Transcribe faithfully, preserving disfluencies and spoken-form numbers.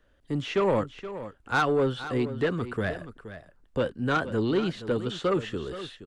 In short, I was a Democrat, but not the least of a socialist.